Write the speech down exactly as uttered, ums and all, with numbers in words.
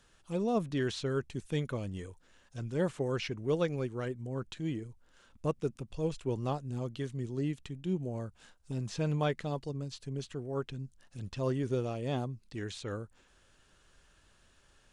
I love, dear sir, to think on you, and therefore should willingly write more to you, but that the post will not now give me leave to do more than send my compliments to Mister Wharton, and tell you that I am, dear sir,